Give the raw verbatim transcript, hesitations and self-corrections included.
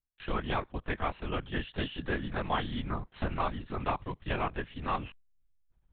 și ori ipoteca se lărgește și devine mai lină, semnalizând apropierea de final.